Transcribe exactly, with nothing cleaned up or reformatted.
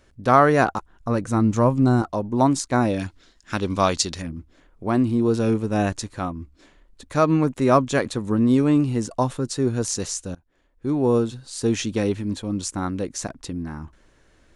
Daria Alexandrovna Oblonskaya had invited him, when he was over there, to come, to come with the object of renewing his offer to her sister, who would, so she gave him to understand, accept him now.